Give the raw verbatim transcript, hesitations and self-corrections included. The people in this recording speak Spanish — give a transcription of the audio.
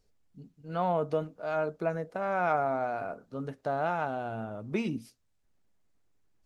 No, don- al planeta donde está Bills.